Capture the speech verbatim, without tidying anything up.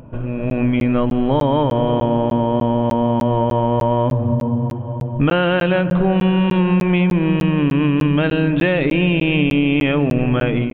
من الله ما لكم من ملجأ يومئذ